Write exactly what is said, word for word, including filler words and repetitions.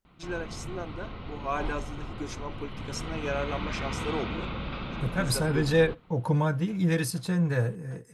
açısından da bu halihazırdaki göçmen politikasından yararlanma şansları oluyor. E tabii sadece okuma değil, ilerisi için de